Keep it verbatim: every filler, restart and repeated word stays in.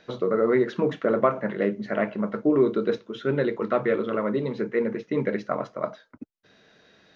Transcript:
kasutada ka kõigeks muuks peale partneri leidmise, rääkimata kuulujutudest, kus õnnelikult abielus olevad inimesed teineteist Tinderist avastavad.